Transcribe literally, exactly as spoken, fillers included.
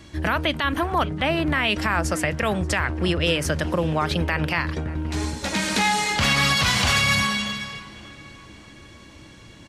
เราติดตามทั้งหมดได้ในข่าวสดสายตรงจาก วี โอ เอ สดจากกรุงวอชิงตันค่ะ